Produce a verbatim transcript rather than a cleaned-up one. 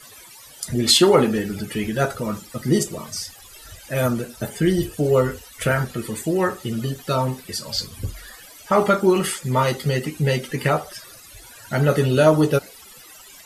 will surely be able to trigger that card at least once. And a three four trample for four in beatdown is awesome. Howlpack Wolf might make, make the cut. I'm not in love with that